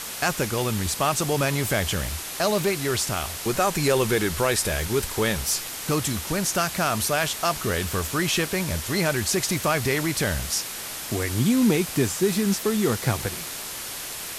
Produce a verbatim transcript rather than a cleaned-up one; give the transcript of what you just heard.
Ethical and responsible manufacturing. Elevate your style without the elevated price tag with Quince. Go to quince.com slash upgrade for free shipping and three sixty-five day returns. When you make decisions for your company,